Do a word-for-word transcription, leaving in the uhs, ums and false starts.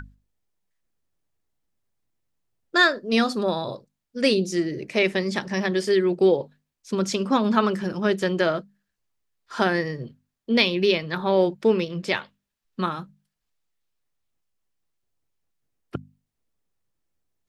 那你有什么例子可以分享看看？就是如果什么情况，他们可能会真的很内敛，然后不明讲吗？